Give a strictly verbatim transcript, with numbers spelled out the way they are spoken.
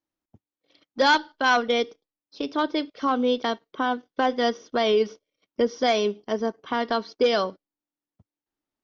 Dumbfounded, she told him calmly that a pound of feathers weighs the same as a pound of steel.